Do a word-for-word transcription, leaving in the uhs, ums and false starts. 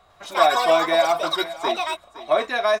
Neue Folge After fünfzig. Heute reist